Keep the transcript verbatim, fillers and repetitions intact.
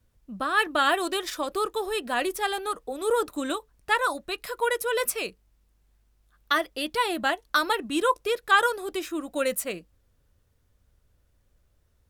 বারবার ওদের সতর্ক হয়ে গাড়ি চালানোর অনুরোধগুলো তারা উপেক্ষা করে চলেছে, আর এটা এবার আমার বিরক্তির কারণ হতে শুরু করেছে।